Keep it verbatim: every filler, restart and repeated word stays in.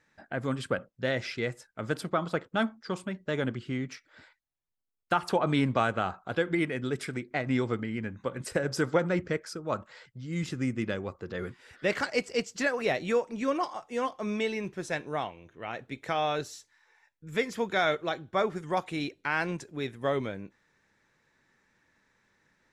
Everyone just went, they're shit. And Vince McMahon was like, no, trust me, they're going to be huge. That's what I mean by that. I don't mean in literally any other meaning, but in terms of when they pick someone, usually they know what they're doing. They're it's it's you know yeah you're you're not you're not a million percent wrong, right? Because Vince will go like both with Rocky and with Roman.